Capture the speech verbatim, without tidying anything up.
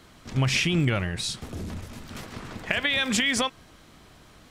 Machine gunners. Heavy M Gs on